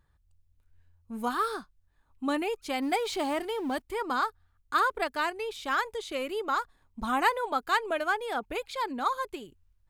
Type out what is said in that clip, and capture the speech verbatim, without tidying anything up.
વાહ! મને ચેન્નઈ શહેરની મધ્યમાં આ પ્રકારની શાંત શેરીમાં ભાડાનું મકાન મળવાની અપેક્ષા નહોતી.